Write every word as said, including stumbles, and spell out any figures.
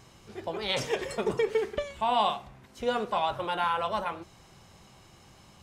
ผมเองท่อเชื่อมต่อธรรมดาเราก็ทำ